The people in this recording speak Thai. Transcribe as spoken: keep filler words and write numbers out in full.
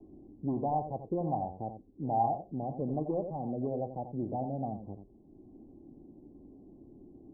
อยู่ได้ครับเชื่อหมอครับหมอหมอเห็นมาเยอะผ่านมาเยอะแล้วครับอยู่ได้แน่นอนครับ